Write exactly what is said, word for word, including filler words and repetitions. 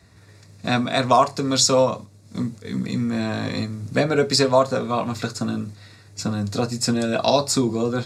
ähm, erwarten wir so, im, im, im, äh, im, wenn wir etwas erwarten, erwarten wir vielleicht so einen, so einen traditionellen Anzug, oder?